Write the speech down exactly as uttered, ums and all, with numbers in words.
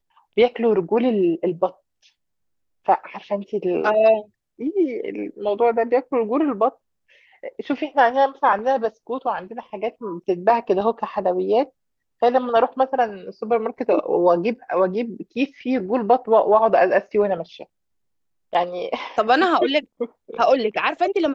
بياكلوا رجول ال- البط. فعارفه انت ال... اه. إيه الموضوع ده بياكلوا رجول البط. شوفي احنا عندنا مثلا عندنا بسكوت وعندنا حاجات بتتباع كده اهو كحلويات. فلما اروح مثلا السوبر ماركت واجيب واجيب كيس فيه رجول بط واقعد ازقز فيه وانا ماشيه يعني. طب انا هقول لك هقول لك عارفه انت لما